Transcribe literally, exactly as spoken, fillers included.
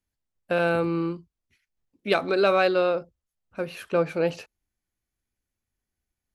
Ähm, ja, mittlerweile habe ich, glaube ich, schon echt